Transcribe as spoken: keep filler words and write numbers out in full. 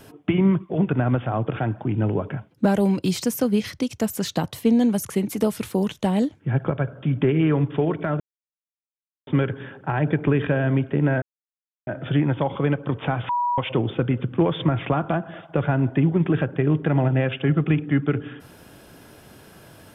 beim Unternehmen selber hineinschauen können. Warum ist es so wichtig, dass das stattfindet? Was sehen Sie da für Vorteile? Ja, ich glaube, die Idee und die Vorteile, dass wir eigentlich äh, mit diesen verschiedenen Sachen wie einen Prozess anstoßen. Bei der Berufsmesse Leben, da haben die Jugendlichen, die Eltern mal einen ersten Überblick über